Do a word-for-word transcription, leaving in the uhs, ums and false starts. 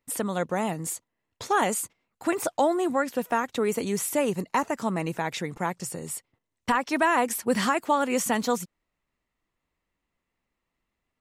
similar brands. Plus, Quince only works with factories that use safe and ethical manufacturing practices. Pack your bags with high-quality essentials.